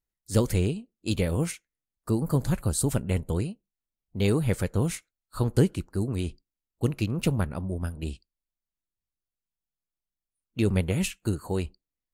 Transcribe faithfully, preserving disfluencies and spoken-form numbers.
Dẫu thế, Idaeus cũng không thoát khỏi số phận đen tối nếu Hephaestus không tới kịp cứu nguy, cuốn kín trong màn âm u mang đi. Diomedes cừ khôi,